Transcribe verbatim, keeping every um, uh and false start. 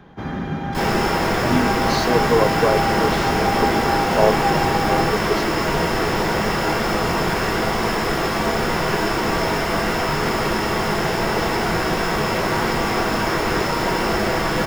Circle of brightness of